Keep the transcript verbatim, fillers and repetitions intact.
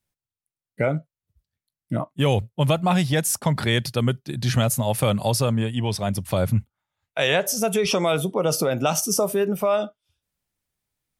Gell? Ja. Jo, und was mache ich jetzt konkret, damit die Schmerzen aufhören, außer mir Ibos reinzupfeifen? Jetzt ist natürlich schon mal super, dass du entlastest auf jeden Fall.